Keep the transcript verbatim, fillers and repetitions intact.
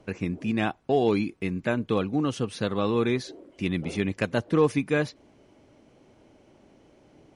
Argentina hoy, en tanto algunos observadores tienen visiones catastróficas